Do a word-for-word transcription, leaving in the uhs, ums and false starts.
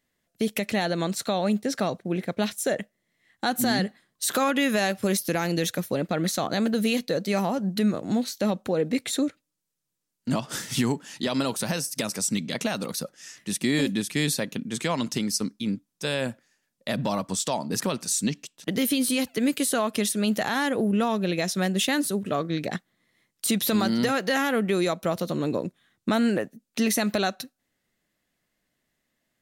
vilka kläder man ska och inte ska ha på olika platser. Att så här, mm. ska du iväg på restaurang där du ska få en parmesan, ja, men då vet du att jaha, du måste ha på dig byxor. Ja, jo. Ja, men också helst ganska snygga kläder också. Du ska ju, mm. du ska ju säkert, du ska ha någonting som inte är bara på stan. Det ska vara lite snyggt. Det finns ju jättemycket saker som inte är olagliga som ändå känns olagliga. Typ som mm. att, det, det här har du och jag pratat om någon gång. Man, till exempel att